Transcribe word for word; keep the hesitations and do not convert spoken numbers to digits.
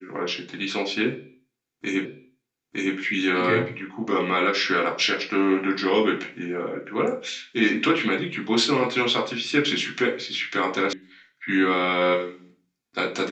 Voilà, j'ai été licencié. Et, et puis, euh, et puis Ok. du coup, bah, bah, là, je suis à la recherche de, de job. Et puis, euh, et puis voilà. Et toi, tu m'as dit que tu bossais dans l'intelligence artificielle. C'est super, c'est super intéressant. Puis, euh, t'as, t'as